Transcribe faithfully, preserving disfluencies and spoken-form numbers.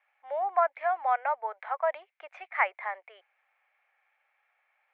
ମୁଁ ମଧ୍ୟ ମନ ବୋଧ କରି କିଛି ଖାଇଥାନ୍ତି।